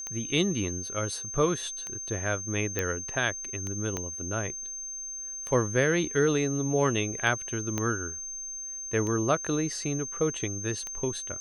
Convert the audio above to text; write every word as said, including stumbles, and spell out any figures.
The Indians are supposed to have made their attack in the middle of the night, for very early in the morning after the murder, they were luckily seen approaching this posta.